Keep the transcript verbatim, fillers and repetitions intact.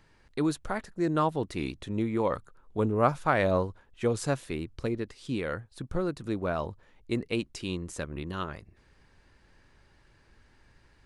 It was practically a novelty to New York when Raphael Josephi played it here superlatively well in eighteen seventy-nine.